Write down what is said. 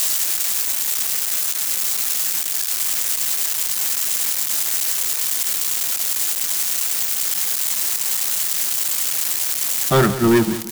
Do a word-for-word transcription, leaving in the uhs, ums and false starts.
A ver, lo mismo.